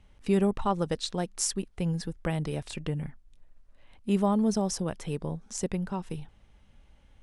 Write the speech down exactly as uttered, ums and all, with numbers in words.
Fyodor Pavlovich liked sweet things with brandy after dinner. Ivan was also at table, sipping coffee.